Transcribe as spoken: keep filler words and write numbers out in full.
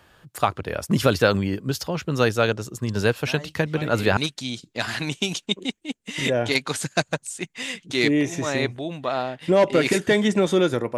fragt bitte erst. Nicht, weil ich da irgendwie misstrauisch bin, sondern ich sage, das ist nicht eine Selbstverständlichkeit bei denen. Also wir Nikki, ja, Nikki, yeah. Qué cosas así, que sí, Puma sí, sí. Bomba. No, pero eh, que el tianguis no solo es de ropa.